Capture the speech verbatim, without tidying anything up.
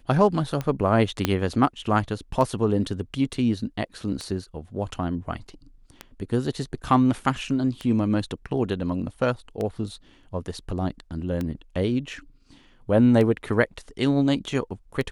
I hold myself obliged to give as much light as possible into the beauties and excellences of what I am writing, because it has become the fashion and humour most applauded among the first authors of this polite and learned age, when they would correct the ill nature of critical